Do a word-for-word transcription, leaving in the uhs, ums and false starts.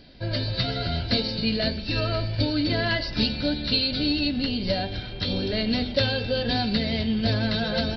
Έστειλα δυο πουλιά στην κοκκινή μιλιά που λένε τα γραμμένα.